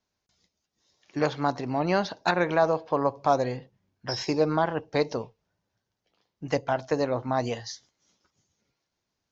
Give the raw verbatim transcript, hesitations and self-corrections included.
Los matrimonios arreglados por los padres reciben más respeto de parte de los mayas.